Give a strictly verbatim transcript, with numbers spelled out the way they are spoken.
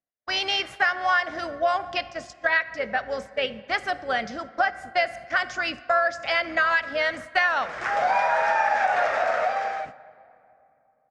We need someone who won't get distracted but will stay disciplined, who puts this country first and not himself.